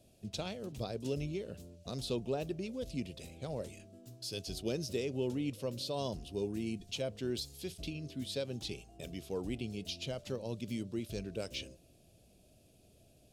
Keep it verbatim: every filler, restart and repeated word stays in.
Entire Bible in a year. I'm so glad to be with you today. How are you? Since it's Wednesday, we'll read from Psalms. We'll read chapters fifteen through seventeen. And before reading each chapter, I'll give you a brief introduction.